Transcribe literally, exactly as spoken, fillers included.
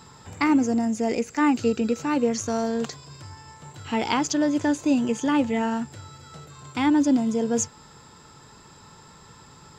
Amazon Angel is currently twenty-five years old. Her astrological sign is Libra. Amazon Angel was